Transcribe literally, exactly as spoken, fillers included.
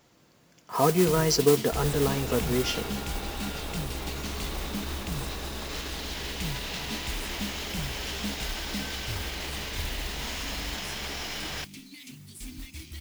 How do you rise above the underlying vibration?